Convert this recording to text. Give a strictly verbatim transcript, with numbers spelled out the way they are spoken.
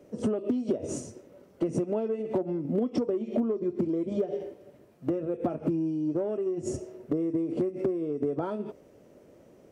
flotillas que se mueven con mucho vehículo de utilería, de repartidores, de, de gente de banco.